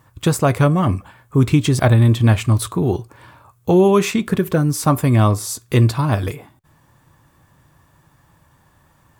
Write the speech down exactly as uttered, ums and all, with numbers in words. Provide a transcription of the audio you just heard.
just like her mum, who teaches at an international school. Or she could have done something else entirely.